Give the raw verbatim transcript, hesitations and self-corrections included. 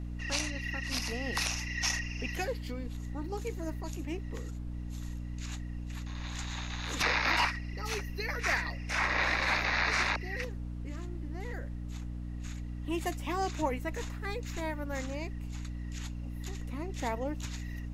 playing this fucking game? Because, Julie, we're looking for the fucking paper. No, he's there now! He's there. Behind there. He's a teleport. He's like a time traveler, Nick. Time traveler.